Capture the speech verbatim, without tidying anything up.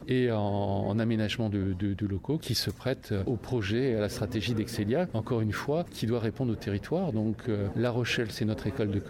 et en, en aménagement de, de, de locaux qui se prêtent au projet et à la stratégie d'Excelia, encore une fois, qui doit répondre au territoire. Donc euh, La Rochelle, c'est notre école de